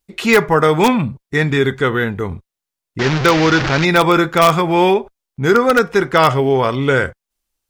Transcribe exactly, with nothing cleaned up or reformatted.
ஐக்கியப்படவும் என்றிருக்க வேண்டும். எந்த ஒரு தனிநபருக்காகவோ நிறுவனத்திற்காகவோ அல்ல.